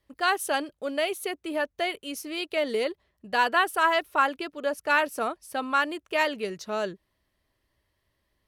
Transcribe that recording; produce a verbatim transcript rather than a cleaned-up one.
हुनका सन् उन्नैस सए तिहत्तरि ईस्वी के लेल दादा साहेब फाल्के पुरस्कारसँ सम्मानित कयल गेल छल।